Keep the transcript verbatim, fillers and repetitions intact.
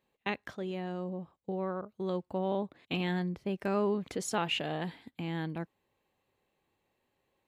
at Cleo or local, and they go to Sasha and are